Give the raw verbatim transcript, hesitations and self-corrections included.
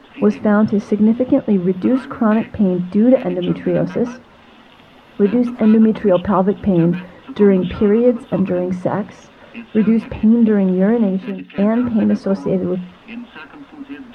was found to significantly reduce chronic pain due to endometriosis, reduce endometrial pelvic pain during periods and during sex, reduce pain during urination, and pain associated with